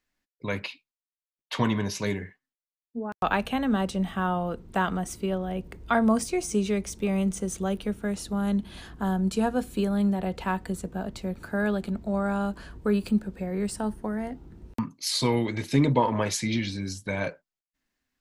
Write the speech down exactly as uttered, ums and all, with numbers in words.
like twenty minutes later. Wow, I can't imagine how that must feel like. Are most of your seizure experiences like your first one? Um, do you have a feeling that attack is about to occur, like an aura, where you can prepare yourself for it? So the thing about my seizures is that